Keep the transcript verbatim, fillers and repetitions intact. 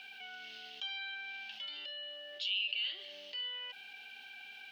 G again?